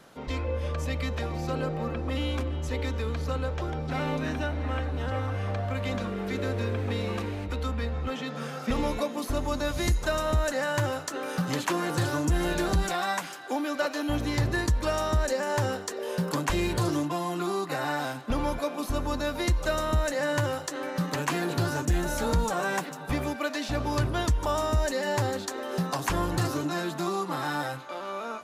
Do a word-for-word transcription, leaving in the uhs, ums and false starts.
Sei que Deus olha por mim, sei que Deus olha por talvez amanhã. Pra quem duvida de mim, eu tô bem longe do fim. No meu corpo o sabor da vitória, e as coisas vão melhorar. Humildade nos dias de glória, contigo num bom lugar. No meu corpo o sabor da vitória, pra Deus nos abençoar. Vivo pra deixar boas memórias ao som das ondas do mar.